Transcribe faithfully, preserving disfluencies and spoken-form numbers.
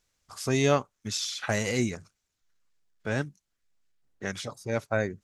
شخصية مش حقيقية، فاهم؟ يعني شخصية في حاجة.